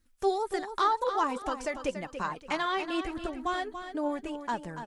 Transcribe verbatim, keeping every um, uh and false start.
Fools and all the wise folks are dignified, and I neither the one nor the other.